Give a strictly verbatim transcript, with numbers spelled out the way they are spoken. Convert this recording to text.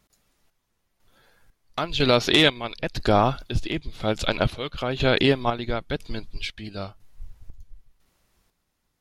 Angelas Ehemann Edgar ist ebenfalls ein erfolgreicher ehemaliger Badmintonspieler.